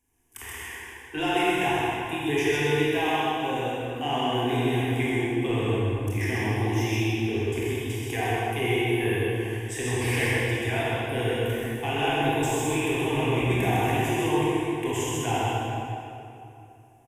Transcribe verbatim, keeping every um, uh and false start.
La verità, invece la verità eh, ha una linea più, eh, diciamo così, eh, chicchicchia e eh, se non scettica. Eh, allarme costruito con ambiguità, risultano piuttosto da